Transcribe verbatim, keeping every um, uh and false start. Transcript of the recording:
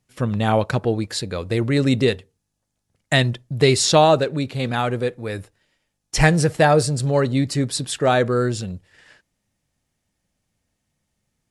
from now a couple weeks ago. They really did. And they saw that we came out of it with tens of thousands more YouTube subscribers and